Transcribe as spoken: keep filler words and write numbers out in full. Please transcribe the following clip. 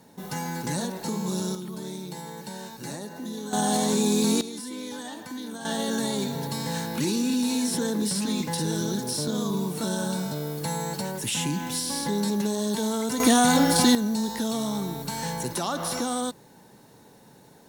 Let the world wait. Let me lie easy. Let me lie late. Please let me sleep till it's over. The sheep's in the meadow, the cow's in the corn, the dog's gone.